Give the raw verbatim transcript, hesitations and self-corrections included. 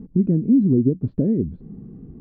we can easily get the staves.